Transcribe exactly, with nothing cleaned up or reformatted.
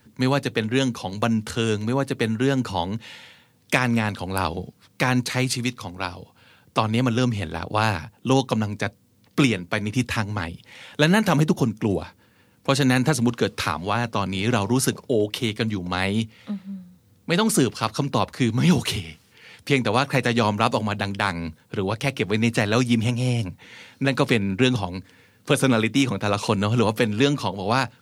ไม่ว่าจะเป็นเรื่องของบันเทิงไม่ว่าจะเป็นเรื่องของการงานของเราการใช้ชีวิตของเราตอนนี้มันเริ่มเห็นแล้วว่าโลกกำลังจะเปลี่ยนไปในทิศทางใหม่และนั่นทำให้ทุกคนกลัวเพราะฉะนั้นถ้าสมมติเกิดถามว่าตอนนี้เรารู้สึกโอเคกันอยู่ไหม mm-hmm. ไม่ต้องสืบครับคำตอบคือไม่โอเคเพียงแต่ว่าใครจะยอมรับออกมาดังๆหรือว่าแค่เก็บไว้ในใจแล้วยิ้มแห้งๆนั่นก็เป็นเรื่องของ personality ของแต่ละคนเนาะหรือว่าเป็นเรื่องของบอกว่า